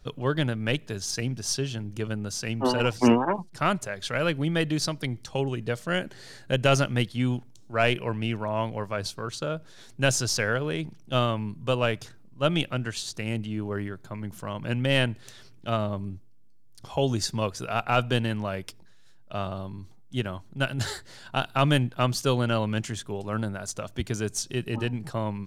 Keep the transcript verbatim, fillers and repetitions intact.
but we're going to make the same decision given the same set of mm-hmm. context, right? Like we may do something totally different that doesn't make you right or me wrong or vice versa necessarily. Um, but like, let me understand you where you're coming from. And man, um, holy smokes. I, I've been in like, um, you know, not, I, I'm in, I'm still in elementary school learning that stuff because it's, it, it didn't come